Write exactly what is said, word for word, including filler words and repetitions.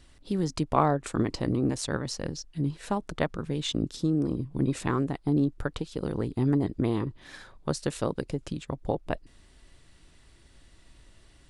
He was debarred from attending the services, and he felt the deprivation keenly when he found that any particularly eminent man was to fill the cathedral pulpit.